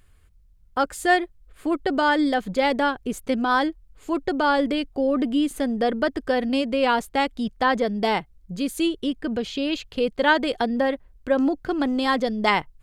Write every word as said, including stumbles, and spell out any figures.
अक्सर, फुटबाल लफ्जै दा इस्तेमाल फुटबाल दे कोड गी संदर्भत करने दे आस्तै कीता जंदा ऐ जिसी इक बशेश खेतरा दे अंदर प्रमुख मन्नेआ जंदा ऐ।